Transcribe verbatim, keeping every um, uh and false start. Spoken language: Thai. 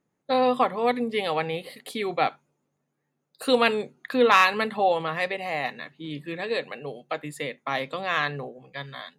เออ ขอโทษจริง ๆ อะ วันนี้คือคิวแบบ คือมัน คือร้านมันโทรมาให้ไปแทนน่ะพี่ คือถ้าเกิดมัน หนูปฏิเสธไปก็งานหนูเหมือนกันน่ะ